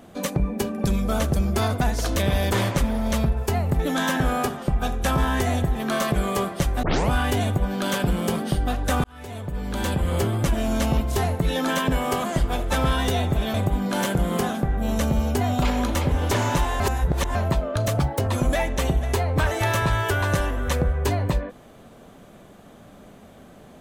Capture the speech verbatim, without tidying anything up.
Tumba tumba baskere. Limano, batawaye limano, batawaye kumano, batawaye kumano. Limano, batawaye kumano. You make me my